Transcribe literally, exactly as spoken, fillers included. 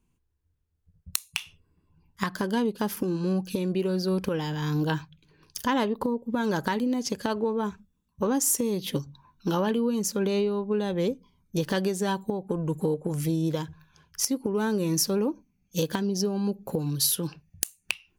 Akagabi kafuumuuka embiro z'otolabanga. Kalabika okuba nga kalina kye kagoba, oba si ekyo nga waliwo ensolo ey'obulabe gye kagezaako okudduka okuviira, si kulwa ng'ensolo ekamiza omukka omusu.